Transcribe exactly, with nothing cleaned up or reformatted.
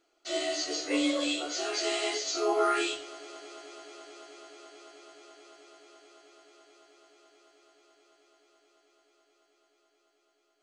This is really a success story.